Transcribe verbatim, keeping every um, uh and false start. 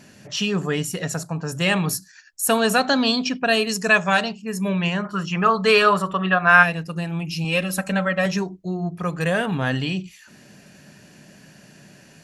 Ativo, esse, essas contas demos, são exatamente para eles gravarem aqueles momentos de meu Deus, eu tô milionário, eu tô ganhando muito dinheiro, só que na verdade o, o programa ali